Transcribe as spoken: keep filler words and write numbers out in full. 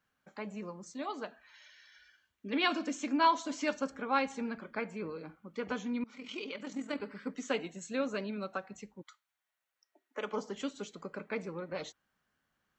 крокодиловы слезы. Для меня вот это сигнал, что сердце открывается именно крокодиловые. Вот я даже не, я даже не знаю, как их описать, эти слезы, они именно так и текут. Я просто чувствую, что как крокодил рыдаешь.